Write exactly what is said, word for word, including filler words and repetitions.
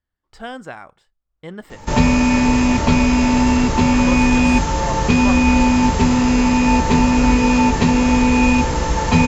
Turns out, in the fifties,